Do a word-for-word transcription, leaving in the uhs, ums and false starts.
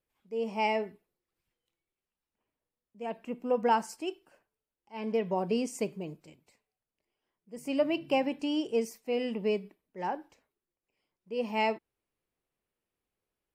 they have they are triploblastic and their body is segmented. The coelomic cavity is filled with blood. They have